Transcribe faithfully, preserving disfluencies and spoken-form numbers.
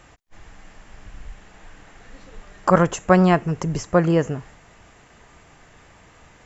короче понятно ты бесполезна